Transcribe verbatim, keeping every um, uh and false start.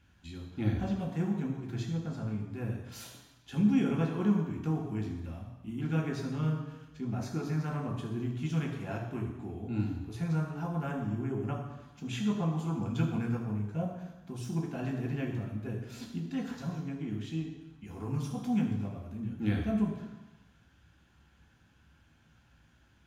예. 하지만 대구 경북이 더 심각한 상황인데 정부의 여러 가지 어려움도 있다고 보여집니다. 이 일각에서는 지금 마스크 생산하는 업체들이 기존의 계약도 있고 음. 또 생산을 하고 난 이후에 워낙 좀 시급한 곳으로 먼저 보내다 보니까 또 수급이 딸린다 이런 이야기도 하는데 이때 가장 중요한 게 역시 여론은 소통에 민감하거든요. 예. 그러니까 좀